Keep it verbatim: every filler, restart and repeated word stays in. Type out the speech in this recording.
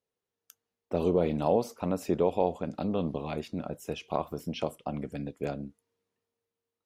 Darüber hinaus kann es jedoch auch in anderen Bereichen als der Sprachwissenschaft angewendet werden.